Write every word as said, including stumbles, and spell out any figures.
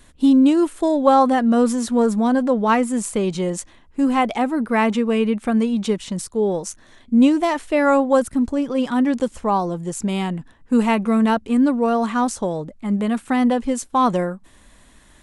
He knew full well that Moses was one of the wisest sages who had ever graduated from the Egyptian schools, knew that Pharaoh was completely under the thrall of this man, who had grown up in the royal household and been a friend of his father.